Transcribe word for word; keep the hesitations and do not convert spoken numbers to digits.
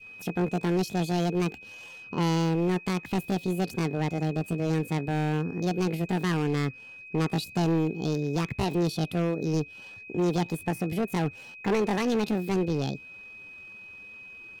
trzy punkty, to myślę, że jednak e, no ta kwestia fizyczna była tutaj decydująca, bo jednak rzutowało na, na też tym, jak pewnie się czuł i, i w jaki sposób rzucał. Komentowanie meczów w N B A.